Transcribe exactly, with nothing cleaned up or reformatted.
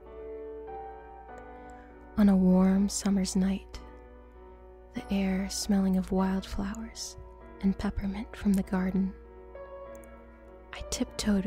On a warm summer's night, the air smelling of wildflowers and peppermint from the garden, I tiptoed